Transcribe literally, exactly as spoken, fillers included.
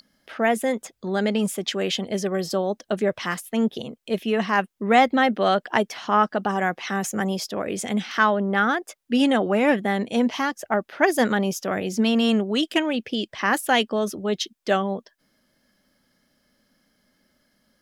present limiting situation is a result of your past thinking. If you have read my book, I talk about our past money stories and how not being aware of them impacts our present money stories, meaning we can repeat past cycles which don't